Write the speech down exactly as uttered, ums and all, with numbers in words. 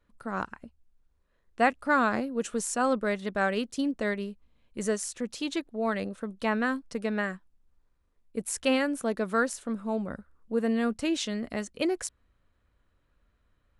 cry. That cry, which was celebrated about eighteen thirty, is a strategic warning from gamin to gamin. It scans like a verse from Homer, with a notation as inexplicable